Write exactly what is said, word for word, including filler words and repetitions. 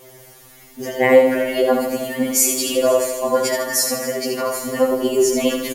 The library of the University of Bhutan's Faculty of Law is named